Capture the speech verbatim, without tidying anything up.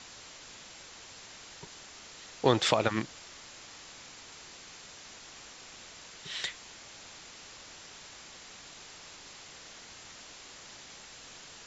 Und vor allem,